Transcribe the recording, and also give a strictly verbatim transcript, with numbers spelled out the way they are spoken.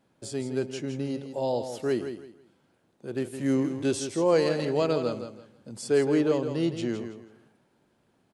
that you need all three. That if you destroy any one of them and say, we don't need you,